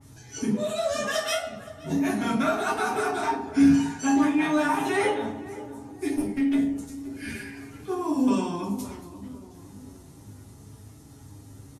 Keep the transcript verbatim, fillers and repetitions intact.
When you laughing? Oh.